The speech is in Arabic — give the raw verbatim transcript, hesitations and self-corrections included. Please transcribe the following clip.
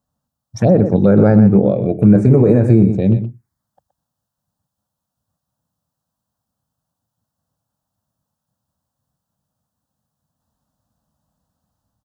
مش عارف والله الواحد وكنا فين وبقينا فين، فاهم؟